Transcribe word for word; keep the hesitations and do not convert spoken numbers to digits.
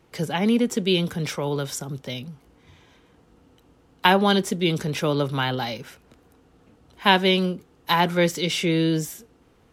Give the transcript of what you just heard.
because I needed to be in control of something. I wanted to be in control of my life. Having adverse issues